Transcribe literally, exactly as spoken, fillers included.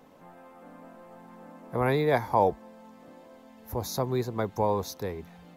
And when I needed help, for some reason my brother stayed.